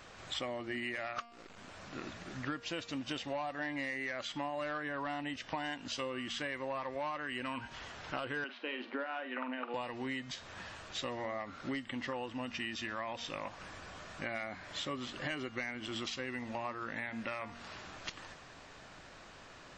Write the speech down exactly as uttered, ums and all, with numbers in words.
So the, uh, the drip system is just watering a, a small area around each plant, and so you save a lot of water. You don't, out here it stays dry, you don't have a lot of weeds, so uh, weed control is much easier also. Uh, so this has advantages of saving water and um,